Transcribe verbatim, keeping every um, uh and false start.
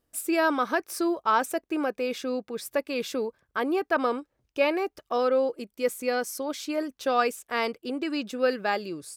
अस्य महत्सु आसक्तिमतेषु पुस्तकेषु अन्यतमं केनेत् ऑरो इत्यस्य सोशियल् चाय्स् अण्ड् इण्डिविजुअल् व्याल्यूस् ।